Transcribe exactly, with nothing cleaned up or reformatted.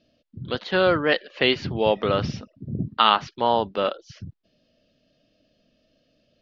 Mature red-faced warblers are small birds.